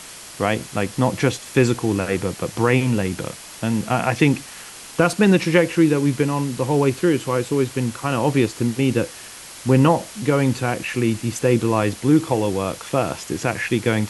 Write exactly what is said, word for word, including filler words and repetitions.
right? Like not just physical labor, but brain labor. And I, I think that's been the trajectory that we've been on the whole way through. It's why it's always been kind of obvious to me that we're not going to actually destabilize blue collar work first. It's actually going